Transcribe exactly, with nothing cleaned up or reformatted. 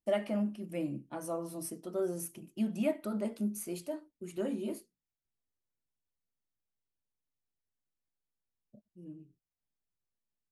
Será que ano que vem as aulas vão ser todas as quintas? E o dia todo é quinta e sexta? Os dois dias? Hum.